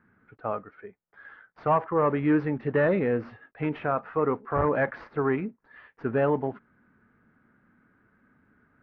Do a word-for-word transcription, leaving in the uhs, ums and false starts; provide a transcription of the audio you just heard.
photography. Software I'll be using today is PaintShop Photo Pro X three. It's available